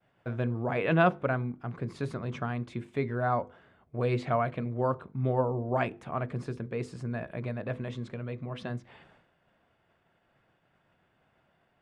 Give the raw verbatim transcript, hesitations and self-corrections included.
than write enough, but I'm I'm consistently trying to figure out ways how I can work more right on a consistent basis, and that, again, that definition is going to make more sense.